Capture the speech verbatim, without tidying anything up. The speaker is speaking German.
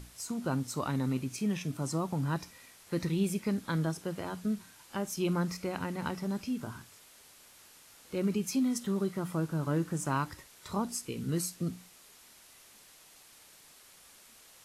Zugang zu einer medizinischen Versorgung hat, wird Risiken anders bewerten als jemand, der eine Alternative hat. Der Medizinhistoriker Volker Rölke sagt, trotzdem müssten